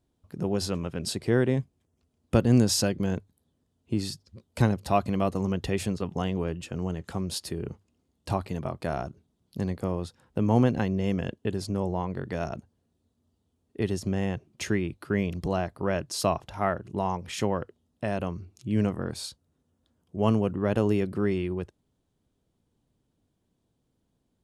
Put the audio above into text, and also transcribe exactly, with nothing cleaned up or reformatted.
The wisdom of insecurity. But in this segment, he's kind of talking about the limitations of language and when it comes to talking about God. And it goes, the moment I name it, it is no longer God. It is man, tree, green, black, red, soft, hard, long, short, atom, universe. One would readily agree with